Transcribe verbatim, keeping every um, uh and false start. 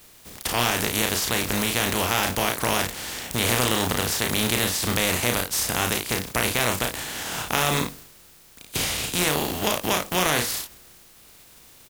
tired that you have a sleep, and when you go into a hard bike ride and you have a little bit of sleep, you can get into some bad habits uh, that you can break out of. But um, yeah, what what what I